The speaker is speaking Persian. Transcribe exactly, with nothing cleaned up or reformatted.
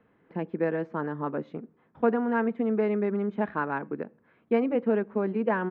تکی به رسانه ها باشیم. خودمون هم میتونیم بریم ببینیم چه خبر بوده. یعنی به طور کلی در